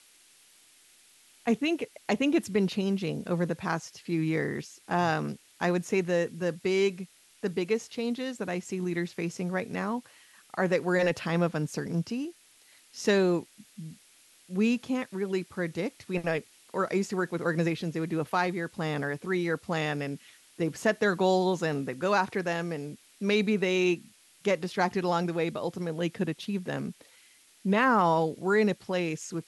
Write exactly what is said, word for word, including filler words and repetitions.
I think I think it's been changing over the past few years. Um, I would say the the big the biggest changes that I see leaders facing right now are that we're in a time of uncertainty. So we can't really predict. We know, or I used to work with organizations, they would do a five-year plan or a three-year plan, and they've set their goals and they go after them, and maybe they get distracted along the way, but ultimately could achieve them. Now we're in a place with